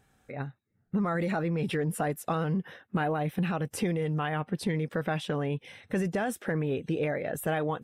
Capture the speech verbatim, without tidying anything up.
Yeah. I'm already having major insights on my life and how to tune in my opportunity professionally, because it does permeate the areas that I want